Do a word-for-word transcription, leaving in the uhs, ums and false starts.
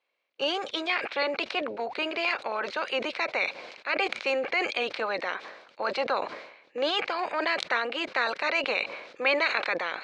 ᱤᱧ ᱤᱧᱟᱹᱜ train ticket booking ᱨᱮᱭᱟᱜ ᱚᱨᱡᱚ ᱤᱫᱤ ᱠᱟᱛᱮ ᱟᱹᱰᱤ ᱪᱤᱱᱛᱟᱹᱧ ᱟᱹᱭᱠᱟᱹᱣ ᱮᱫᱟ ᱚᱡᱮ ᱫᱚ ᱱᱤᱛ ᱦᱚᱸ ᱚᱱᱟ ᱛᱟᱸᱜᱤ ᱛᱟᱞᱠᱟ ᱨᱮᱜᱮ ᱢᱮᱱᱟᱜ ᱟᱠᱟᱫᱟ ᱾